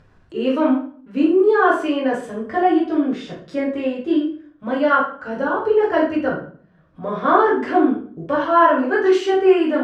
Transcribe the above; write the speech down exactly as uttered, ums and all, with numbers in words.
एवं विन्यासेन सङ्कलयितुं शक्यन्ते इति मया कदापि न कल्पितम्। महार्घम् उपहारमिव दृश्यते इदम्।